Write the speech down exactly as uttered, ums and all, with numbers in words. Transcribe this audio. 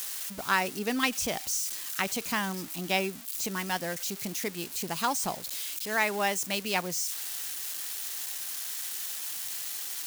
I even my tips I took home and gave to my mother to contribute to the household. Here I was, maybe I was